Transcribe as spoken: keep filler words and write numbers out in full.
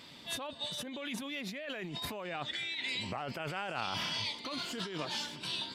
Co symbolizuje zieleń twoja? Baltazara. Skąd przybywasz?